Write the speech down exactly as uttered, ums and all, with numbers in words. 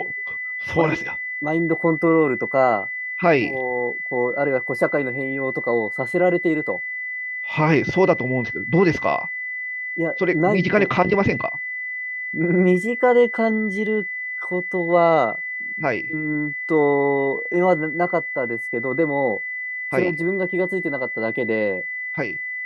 そうですよ。マインドコントロールとか、はい。こう、こうあるいはこう社会の変容とかをさせられていると。はい、そうだと思うんですけど、どうですか？いや、それ、身近で感じませんか？身近で感じることは、はい。うんと、えはなかったですけど、でも、それをはい。自分が気がついてなかっただけで、はい。